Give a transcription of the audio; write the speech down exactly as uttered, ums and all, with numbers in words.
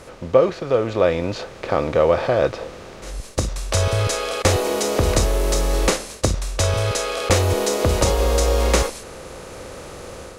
both of those lanes can go ahead.